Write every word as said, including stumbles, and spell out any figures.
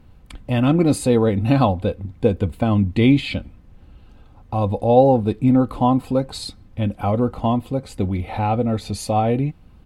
And I'm going to say right now that, that the foundation of all of the inner conflicts and outer conflicts that we have in our society